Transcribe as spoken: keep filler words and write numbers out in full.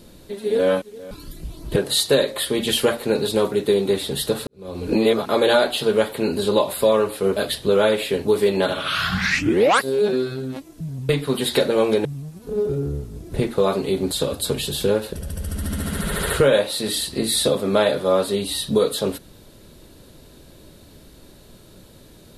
Yeah. The sticks, we just reckon that there's nobody doing decent stuff at the moment. I mean, I actually reckon that there's a lot of forum for exploration within that. Uh, people just get the wrong in. People haven't even sort of touched the surface. Chris is, is sort of a mate of ours. He's worked on